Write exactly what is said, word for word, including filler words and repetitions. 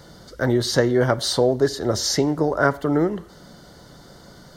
And you say you have sold this in a single afternoon?